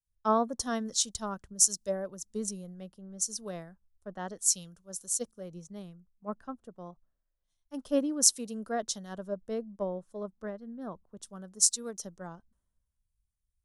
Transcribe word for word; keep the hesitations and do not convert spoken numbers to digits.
All the time that she talked, Missus Barrett was busy in making Missus Ware, for that it seemed was the sick lady's name, more comfortable, and Katy was feeding Gretchen out of a big bowl full of bread and milk which one of the stewards had brought.